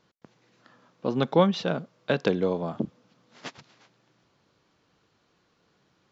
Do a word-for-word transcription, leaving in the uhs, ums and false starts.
познакомься это лева